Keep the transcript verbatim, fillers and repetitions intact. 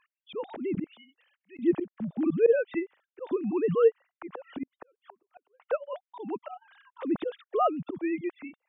যখনই দেখি নিজেদের পুকুর হয়ে আছে তখন মনে হয় এটা সৃষ্টির ছোটখাটো একটা অক্ষমতা। আমি জাস্ট ক্লান্ত হয়ে গেছি।